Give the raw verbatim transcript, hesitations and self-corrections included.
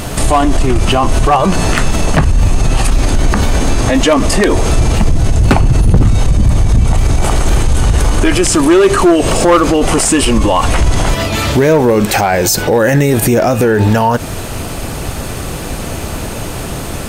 fun to jump from and jump to. They're just a really cool portable precision block. Railroad ties or any of the other non